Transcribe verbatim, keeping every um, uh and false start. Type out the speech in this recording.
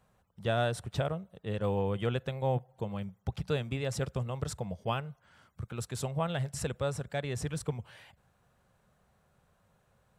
ya escucharon, pero yo le tengo como un poquito de envidia a ciertos nombres como Juan, porque los que son Juan, la gente se le puede acercar y decirles como,